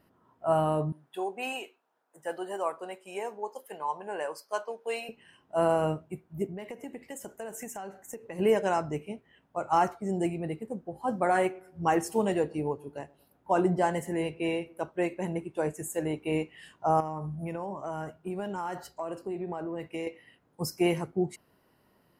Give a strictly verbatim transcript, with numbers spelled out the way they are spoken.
जो भी जदोजहद औरतों ने की है वो तो फिनोमिनल है, उसका तो कोई आ, मैं कहती हूँ पिछले सत्तर अस्सी साल से पहले अगर आप देखें और आज की ज़िंदगी में देखें तो बहुत बड़ा एक माइलस्टोन है जो अचीव हो चुका है। कॉलेज जाने से लेके कपड़े पहनने की चॉइसेस से लेके यू नो इवन आज औरत को ये भी मालूम है कि उसके हकूक़